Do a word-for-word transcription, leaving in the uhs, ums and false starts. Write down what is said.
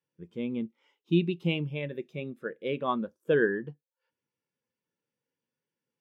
the king, and he became hand of the king for Aegon the Third.